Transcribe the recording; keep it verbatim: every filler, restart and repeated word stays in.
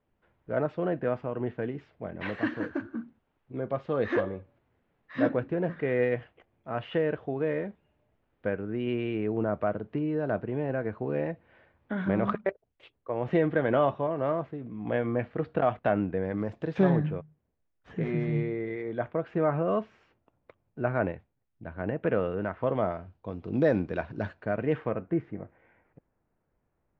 Ganas una y te vas a dormir feliz. Bueno, me pasó eso. Me pasó eso a mí. La cuestión es que ayer jugué, perdí una partida, la primera que jugué, me enojé, Ajá. como siempre me enojo, ¿no? Sí, me, me frustra bastante, me, me Sí, estresa mucho. sí, sí, sí. Y las próximas dos las gané. Las gané, pero de una forma contundente, las, las carrié fuertísimas.